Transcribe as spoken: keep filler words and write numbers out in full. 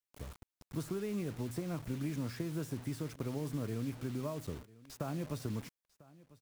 V Sloveniji je po ocenah približno šestdeset tisoč prevozno revnih prebivalcev, stanje pa se močno